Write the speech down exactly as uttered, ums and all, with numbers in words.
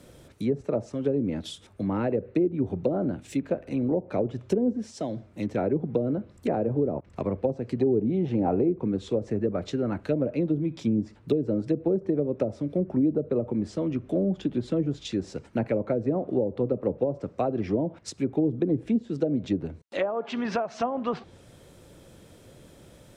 e extração de alimentos. Uma área periurbana fica em um local de transição entre a área urbana e a área rural. A proposta que deu origem à lei começou a ser debatida na Câmara em dois mil e quinze. Dois anos depois, teve a votação concluída pela Comissão de Constituição e Justiça. Naquela ocasião, o autor da proposta, Padre João, explicou os benefícios da medida. É a otimização dos